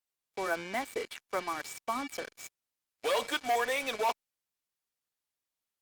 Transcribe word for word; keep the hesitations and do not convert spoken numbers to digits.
for a message from our sponsors. Well, good morning and welcome.